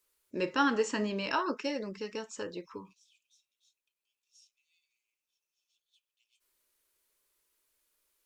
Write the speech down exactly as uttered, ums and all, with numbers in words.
Mais pas un dessin animé. Ah, ok, donc il regarde ça du coup.